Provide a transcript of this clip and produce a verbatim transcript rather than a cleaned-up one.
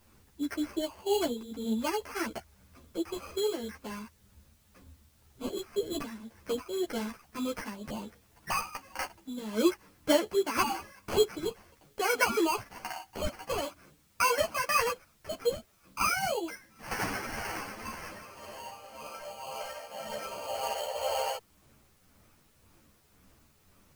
이것이 해일이 야이타이다. 이것이 시레이다. 이것이 이랑 세시가 아무타이게. No, don't do that. Kitty, go back to nest. Kitty, oh, look at that. Kitty, oh!